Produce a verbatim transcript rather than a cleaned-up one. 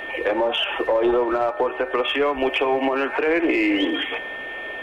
Hemos oído una fuerte explosión, mucho humo en el tren y